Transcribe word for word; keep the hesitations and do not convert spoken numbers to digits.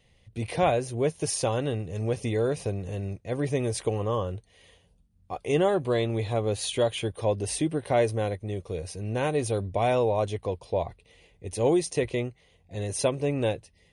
Because with the sun and, and with the earth and, and everything that's going on, in our brain we have a structure called the suprachiasmatic nucleus, and that is our biological clock. It's always ticking, and it's something that